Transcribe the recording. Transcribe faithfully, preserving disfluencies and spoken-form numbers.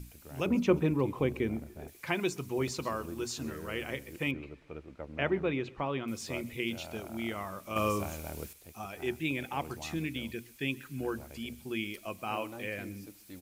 Let me jump in real quick and kind of as the voice of our listener, right? I think everybody is probably on the same page that we are of uh, it being an opportunity to think more deeply about and